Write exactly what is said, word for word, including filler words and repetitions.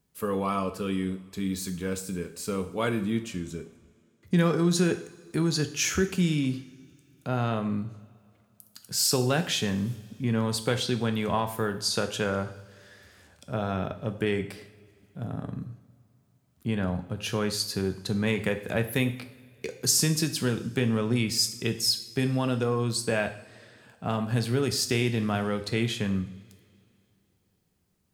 for a while till you till you suggested it. So why did you choose it? You know, it was a it was a tricky um, selection. You know, especially when you offered such a uh, a big um, you know a choice to to make. I I think since it's re- been released, it's been one of those that um, has really stayed in my rotation